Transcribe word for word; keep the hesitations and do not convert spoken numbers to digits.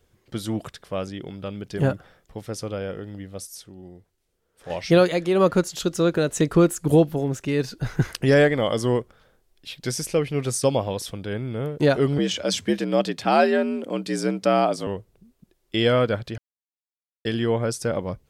besucht quasi, um dann mit dem ja. Professor da ja irgendwie was zu forschen. Genau, geh nochmal kurz einen Schritt zurück und erzähl kurz grob, worum es geht. Ja, ja, genau. Also ich, das ist, glaube ich, nur das Sommerhaus von denen, ne? Ja. Irgendwie, es spielt in Norditalien und die sind da, also er, der hat die Elio heißt der, aber